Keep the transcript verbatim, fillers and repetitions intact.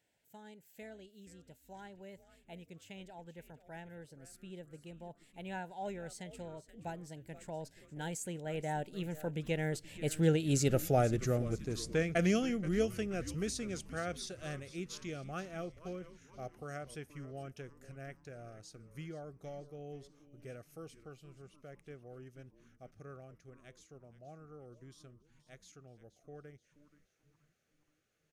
fine, fairly easy to fly with, and you can change all the different parameters and the speed of the gimbal, and you have all your essential buttons and controls nicely laid out. Even for beginners, it's really easy to fly the drone with this thing. And the only real thing that's missing is perhaps an H D M I output. Uh, perhaps if you want to connect uh, some V R goggles, or get a first-person perspective, or even uh, put it onto an external monitor or do some external recording.